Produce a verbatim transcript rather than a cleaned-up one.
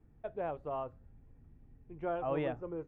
have to have sauce. You can try it oh, yeah. with some of this